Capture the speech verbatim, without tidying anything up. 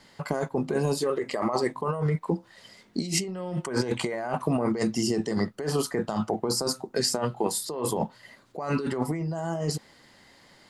cada compensación le queda más económico, y si no, pues le queda como en veintisiete mil pesos, que tampoco es, tas- es tan costoso. Cuando yo fui, nada de eso